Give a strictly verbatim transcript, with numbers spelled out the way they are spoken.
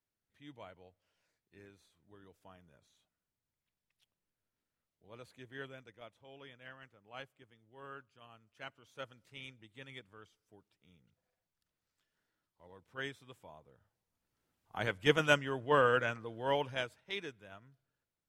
Pew Bible is where you'll find this. Well, let us give ear then to God's holy, inerrant, and life-giving word, John chapter seventeen, beginning at verse fourteen. Our Lord prays to the Father. I have given them your word, and the world has hated them,